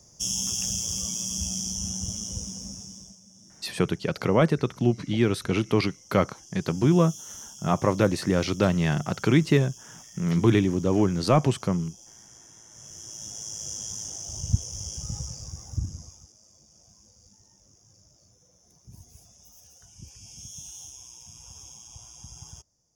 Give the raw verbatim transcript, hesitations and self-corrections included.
Все-таки открывать этот клуб, и расскажи тоже, как это было, оправдались ли ожидания открытия, были ли вы довольны запуском.